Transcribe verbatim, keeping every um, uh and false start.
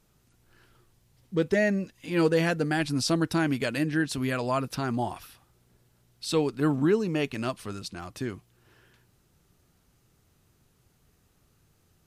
But then, you know, they had the match in the summertime. He got injured, so he had a lot of time off. So they're really making up for this now, too.